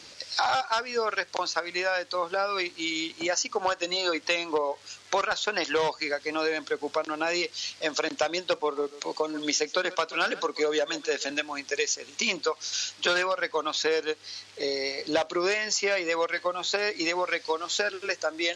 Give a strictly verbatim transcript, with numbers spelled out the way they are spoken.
Ha, ha habido responsabilidad de todos lados y, y, y así como he tenido y tengo, por razones lógicas que no deben preocuparnos a nadie, enfrentamiento por, por, con mis sectores patronales, porque obviamente defendemos intereses distintos. Yo debo reconocer eh, la prudencia y debo reconocer y debo reconocerles también